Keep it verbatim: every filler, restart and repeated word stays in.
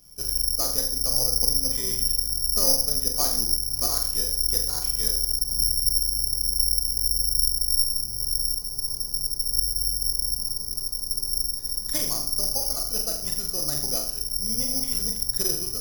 tak jak tym samochodem powinno się jeździć, to będzie palił dwanaście piętnaście. Cayman to Porsche, na które stać nie tylko najbogatszych. Nie musisz być kryzusem